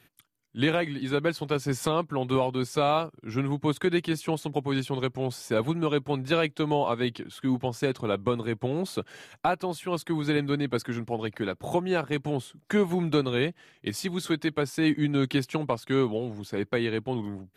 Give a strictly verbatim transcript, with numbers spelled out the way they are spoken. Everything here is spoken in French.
Les règles, Isabelle, sont assez simples. En dehors de ça, je ne vous pose que des questions sans proposition de réponse. C'est à vous de me répondre directement avec ce que vous pensez être la bonne réponse. Attention à ce que vous allez me donner parce que je ne prendrai que la première réponse que vous me donnerez. Et si vous souhaitez passer une question parce que bon, vous ne savez pas y répondre ou vous